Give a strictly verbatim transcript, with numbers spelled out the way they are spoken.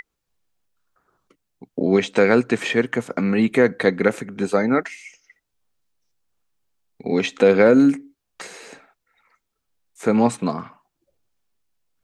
واشتغلت في شركة في أمريكا كجرافيك ديزاينر. واشتغلت في مصنع.